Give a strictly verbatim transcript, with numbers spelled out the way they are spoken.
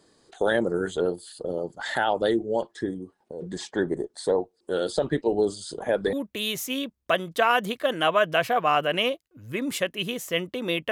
parameters of, of how they want to uh, distribute it. So uh, some people was had the U T C पञ्चाधिकनवदशवादने विंशतिः centimetre